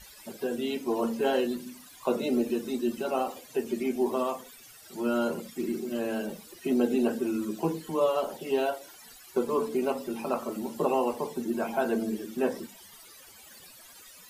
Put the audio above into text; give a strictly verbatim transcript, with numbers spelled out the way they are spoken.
أساليب ووسائل قديمة جديدة جرى تجريبها وفي في مدينة القدس، وهي تدور في نفس الحلقة المفرغة وتصل إلى حالة من الإفلاس.